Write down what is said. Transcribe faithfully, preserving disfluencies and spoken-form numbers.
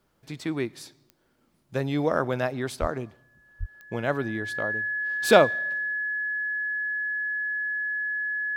fifty-two weeks than you were when that year started, whenever the year started. So,